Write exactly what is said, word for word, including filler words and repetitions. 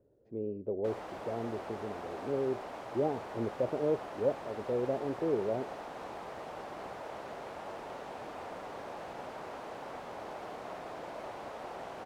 me the worst dumb decision I've ever made. Yeah, and the second worst, yep, I can tell you that one too, right?